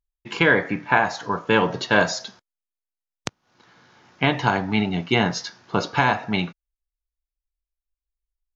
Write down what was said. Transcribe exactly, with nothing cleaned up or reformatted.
Take care if you passed or failed the test. Anti meaning against, plus path meaning